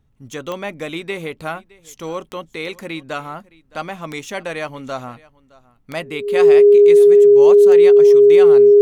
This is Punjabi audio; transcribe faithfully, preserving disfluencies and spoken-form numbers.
ਜਦੋਂ ਮੈਂ ਗਲੀ ਦੇ ਹੇਠਾਂ ਸਟੋਰ ਤੋਂ ਤੇਲ ਖ਼ਰੀਦਦਾ ਹਾਂ ਤਾਂ ਮੈਂ ਹਮੇਸ਼ਾ ਡਰਿਆ ਹੁੰਦਾ ਹਾਂ। ਮੈਂ ਦੇਖਿਆ ਹੈ ਕਿ ਇਸ ਵਿੱਚ ਬਹੁਤ ਸਾਰੀਆਂ ਅਸ਼ੁੱਧੀਆਂ ਹਨ।